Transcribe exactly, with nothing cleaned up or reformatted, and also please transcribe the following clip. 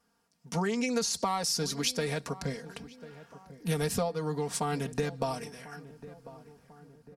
bringing the spices which they had prepared. Yeah, they thought they were going to find a dead body there.